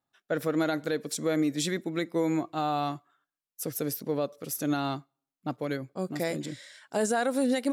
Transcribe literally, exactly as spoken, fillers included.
performera, který potřebuje mít živý publikum a co chce vystupovat prostě na, na pódiu. Okay. Na Ale zároveň v nějakém